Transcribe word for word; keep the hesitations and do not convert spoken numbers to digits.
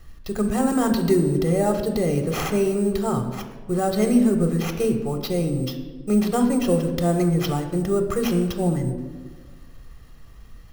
To compel a man to do day after day the same task without any hope of escape or change means nothing short of turning his life into a prison torment.